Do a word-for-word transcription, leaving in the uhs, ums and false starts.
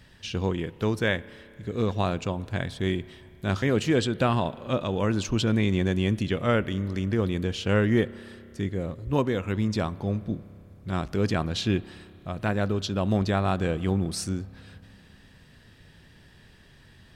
时候也都在一个恶化的状态，所以那很有趣的是，刚好呃我儿子出生那一年的年底，就二零零六年的十二月，这个诺贝尔和平奖公布，那得奖的是呃大家都知道孟加拉的尤努斯。